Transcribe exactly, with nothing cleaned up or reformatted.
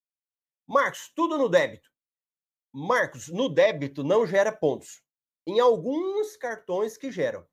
Marcos, tudo no débito. Marcos, no débito não gera pontos. Em alguns cartões que geram.